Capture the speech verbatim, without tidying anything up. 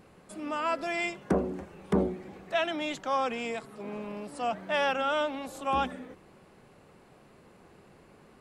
Madri, den mich gerichten, so Herren Streu.